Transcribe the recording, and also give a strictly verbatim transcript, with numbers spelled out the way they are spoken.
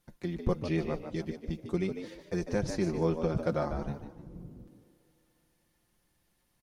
che gli porgeva piedi piccoli e detersi il volto al cadavere.